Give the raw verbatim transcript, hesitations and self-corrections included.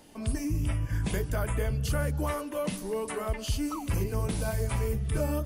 Me, better them try go and go program she. Me no lie me dog.